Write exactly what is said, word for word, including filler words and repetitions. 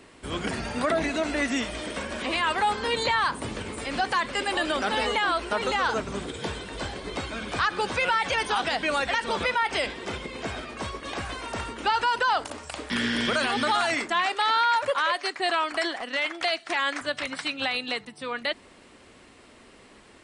ഏ അവിടെ ഒന്നുമില്ല, എന്തോ തട്ടുന്നുണ്ടെന്ന്. ഒന്നുമില്ല ഒന്നുമില്ല. ആ കുപ്പി മാറ്റി വെച്ചോ. കുപ്പി മാറ്റ്. Go go go. Time out. ആദ്യത്തെ റൗണ്ടിൽ രണ്ട് ക്യാൻസ് ഫിനിഷിംഗ് ലൈനിൽ എത്തിച്ചുകൊണ്ട്